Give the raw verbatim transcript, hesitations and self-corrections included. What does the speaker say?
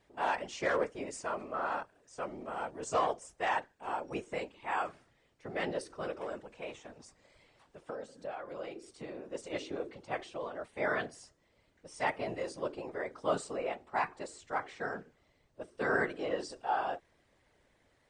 uh, and share with you some, uh, some uh, results that uh, we think have tremendous clinical implications. The first uh, relates to this issue of contextual interference. The second is looking very closely at practice structure. The third is uh,